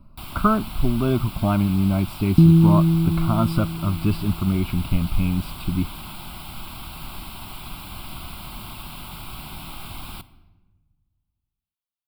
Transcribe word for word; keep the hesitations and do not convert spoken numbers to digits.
Current political climate in the United States has brought the concept of disinformation campaigns to the